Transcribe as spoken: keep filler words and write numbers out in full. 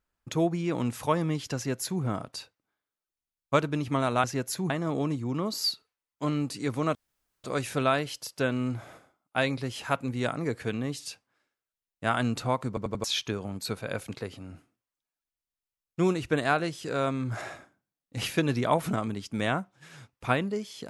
Tobi und freue mich, dass ihr zuhört. Heute bin ich mal allein, dass ihr zuhört, ohne Yunus. Und ihr wundert euch vielleicht, denn eigentlich hatten wir angekündigt, ja, einen Talk über Störungen zu veröffentlichen. Nun, ich bin ehrlich, ähm, ich finde die Aufnahme nicht mehr peinlich,